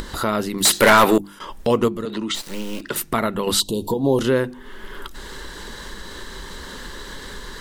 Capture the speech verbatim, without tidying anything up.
Nacházím zprávu o dobrodružství v Paradolské komoře.